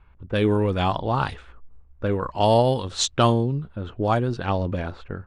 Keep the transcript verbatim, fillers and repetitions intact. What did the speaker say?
but they were without life. They were all of stone, as white as alabaster,